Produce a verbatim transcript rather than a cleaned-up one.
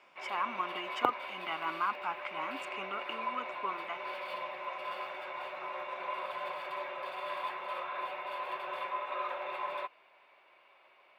cham mondo ichop e ndara ma Parklands kendo iwuoth kuom dakika